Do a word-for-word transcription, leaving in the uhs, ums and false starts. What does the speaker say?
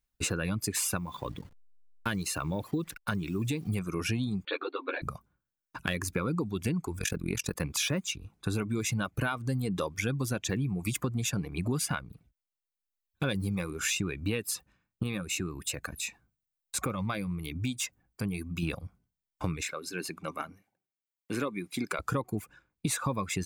wysiadających z samochodu. Ani samochód, ani ludzie nie wróżyli niczego dobrego. A jak z białego budynku wyszedł jeszcze ten trzeci, to zrobiło się naprawdę niedobrze, bo zaczęli mówić podniesionymi głosami. Ale nie miał już siły biec, nie miał siły uciekać. Skoro mają mnie bić, to niech biją, pomyślał zrezygnowany. Zrobił kilka kroków i schował się